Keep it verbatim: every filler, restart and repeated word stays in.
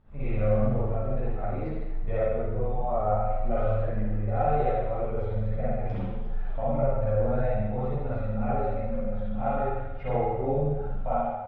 y lo más importante del país de acuerdo a la sostenibilidad y a todas las versiones que han tenido. Vamos a tener buenas encuestas nacionales e internacionales, showroom, para